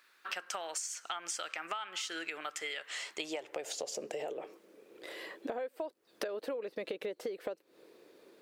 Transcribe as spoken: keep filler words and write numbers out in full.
Qatars ansökan vann tjugohundratio. Det hjälper ju förstås inte heller. Det har ju fått otroligt mycket kritik för att